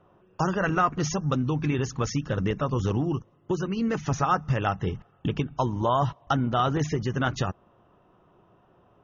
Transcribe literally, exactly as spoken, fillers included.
और अगर अल्लाह अपने सब बंदों के लिए रिस्क वसी कर देता तो जरूर वो जमीन में फसाद फैलाते, लेकिन अल्लाह अंदाजे से जितना चाहता